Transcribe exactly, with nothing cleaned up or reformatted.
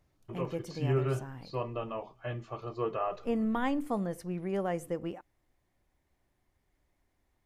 und Offiziere, sondern auch einfache Soldaten. In mindfulness we realize that we